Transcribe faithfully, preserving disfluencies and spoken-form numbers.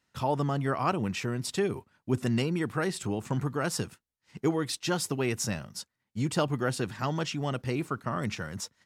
Call them on your auto insurance too with the Name Your Price tool from Progressive. It works just the way it sounds. You tell Progressive how much you want to pay for car insurance,